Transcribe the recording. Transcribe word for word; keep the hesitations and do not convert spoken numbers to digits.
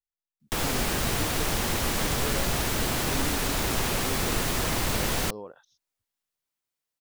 Computadoras.